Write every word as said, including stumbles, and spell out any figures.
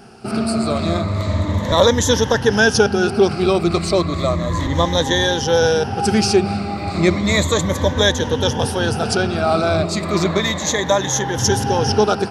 w tym sezonie. Ale myślę, że takie mecze to jest krok milowy do przodu dla nas i mam nadzieję, że oczywiście nie, nie jesteśmy w komplecie, to też ma swoje znaczenie, ale ci, którzy byli dzisiaj, dali z siebie wszystko. Szkoda tych